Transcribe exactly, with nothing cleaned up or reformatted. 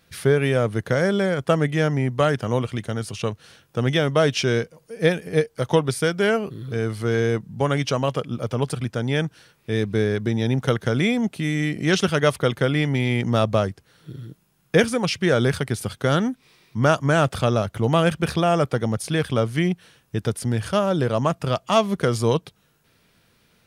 פריה וכאלה, אתה מגיע מבית, אני לא הולך להיכנס עכשיו, אתה מגיע מבית שהכל בסדר, ובוא נגיד שאמרת, אתה לא צריך להתעניין בעניינים כלכליים, כי יש לך גב כלכלי מהבית. איך זה משפיע עליך כשחקן מההתחלה? כלומר, איך בכלל אתה גם מצליח להביא את עצמך לרמת רעב כזאת,